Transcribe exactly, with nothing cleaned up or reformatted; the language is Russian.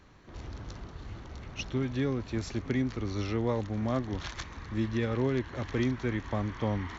Что делать, если принтер зажевал бумагу? Видеоролик о принтере Pantone.